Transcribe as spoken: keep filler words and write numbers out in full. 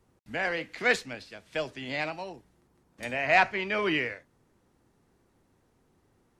Merry Christmas, you filthy animal, and a Happy New Year.